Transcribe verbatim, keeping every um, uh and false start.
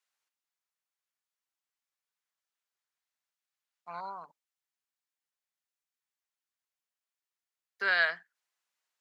哦。对。